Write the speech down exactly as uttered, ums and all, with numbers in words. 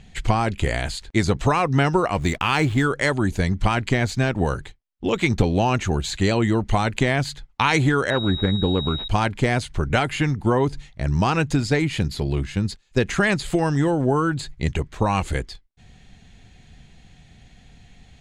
Podcast is a proud member of the I Hear Everything Podcast Network. Looking to launch or scale your podcast? I Hear Everything delivers podcast production, growth, and monetization solutions that transform your words into profit.